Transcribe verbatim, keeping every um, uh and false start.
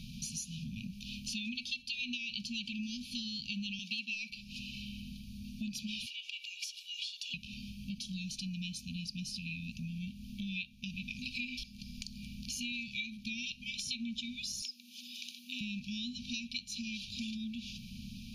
So I'm going to keep doing that until I get them all full, and then I'll be back once my washi tape gets lost in the mess that is my studio at the moment. Alright, I'll be back. So I've got my signatures, and all the pockets have card